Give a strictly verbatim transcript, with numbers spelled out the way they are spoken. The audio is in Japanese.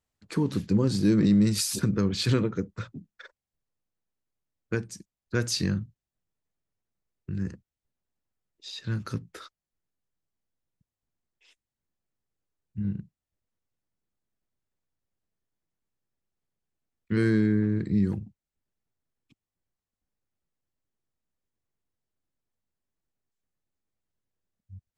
京都ってマジで海に面してたんだ。俺知らなかった。ガチ、ガチやん。ね。知らなかった。うん。えー、いいよ。